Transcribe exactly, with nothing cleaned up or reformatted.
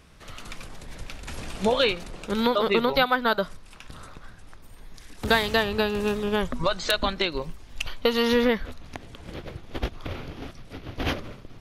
Morri. Eu não, eu não tenho mais nada. Ganha, ganha, ganha, ganha, ganha. Vou descer contigo. G, G, G.